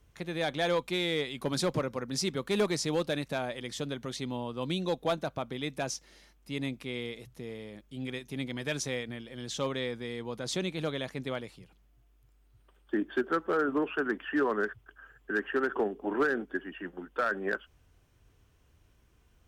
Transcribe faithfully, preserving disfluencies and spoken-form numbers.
Que te diga claro que, y comencemos por, por el principio, ¿qué es lo que se vota en esta elección del próximo domingo? ¿Cuántas papeletas tienen que este, ingre, tienen que meterse en el, en el sobre de votación y qué es lo que la gente va a elegir? Sí, se trata de dos elecciones, elecciones concurrentes y simultáneas,